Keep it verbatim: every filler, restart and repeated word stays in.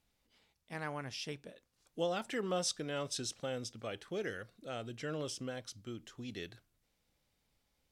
and I want to shape it. Well, after Musk announced his plans to buy Twitter, uh, the journalist Max Boot tweeted,